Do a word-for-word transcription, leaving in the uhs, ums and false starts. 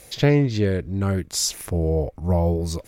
Change your notes for roles